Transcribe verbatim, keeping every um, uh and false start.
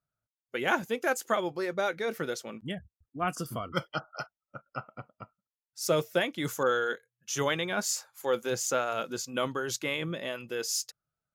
But yeah, I think that's probably about good for this one. Yeah, lots of fun. So thank you for joining us for this uh, this numbers game and this